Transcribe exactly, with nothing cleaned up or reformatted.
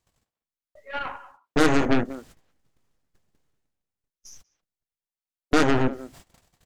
हम्म हम्म हम्म हम्म हम्म हम्म हम्म।